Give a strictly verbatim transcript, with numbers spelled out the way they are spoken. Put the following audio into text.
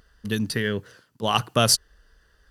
into Blockbuster